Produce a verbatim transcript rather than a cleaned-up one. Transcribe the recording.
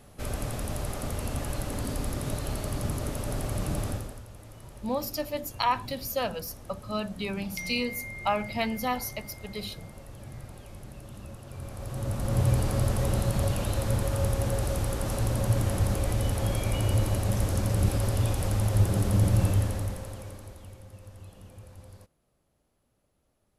Most of its active service occurred during Steele's Arkansas Expedition.